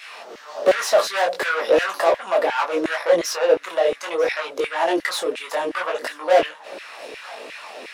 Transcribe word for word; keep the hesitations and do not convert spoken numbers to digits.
shakhsiyaadka xilka u magacaabay madaxweyne Saciid Abdullaahi Dani waxay deegaanka ka soo jeedaan gobolka Nugaal